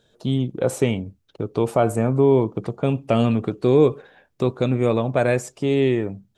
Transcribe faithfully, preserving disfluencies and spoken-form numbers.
que, assim, que eu tô fazendo, que eu tô cantando, que eu tô tocando violão, parece que.